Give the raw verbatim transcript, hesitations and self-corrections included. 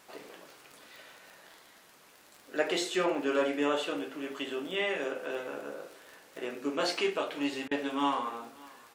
La question de la libération de tous les prisonniers, euh, elle est un peu masquée par tous les événements